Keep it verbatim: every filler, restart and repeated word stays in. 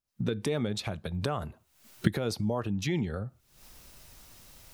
the damage had been done, because Martin Junior